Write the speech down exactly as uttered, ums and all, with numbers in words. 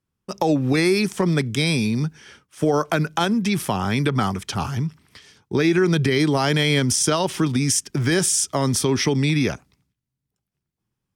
away from the game for an undefined amount of time. Later in the day, Laine himself released this on social media.